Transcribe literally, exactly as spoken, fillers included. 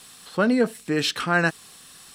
Plenty of Fish kind of